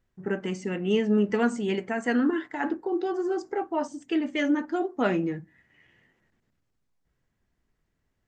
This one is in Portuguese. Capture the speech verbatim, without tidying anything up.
protecionismo. Então, assim, ele está sendo marcado com todas as propostas que ele fez na campanha.